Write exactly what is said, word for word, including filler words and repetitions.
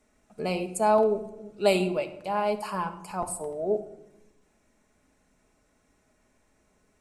利州利榮街探舅父